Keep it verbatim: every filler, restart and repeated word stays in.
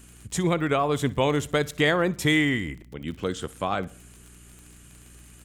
two hundred dollars in bonus bets guaranteed when you place a five